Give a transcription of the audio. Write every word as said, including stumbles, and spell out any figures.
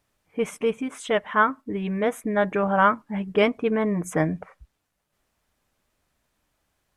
Tislit-is Cabḥa d yemma-s Nna Ǧuhra heggant iman-nsent.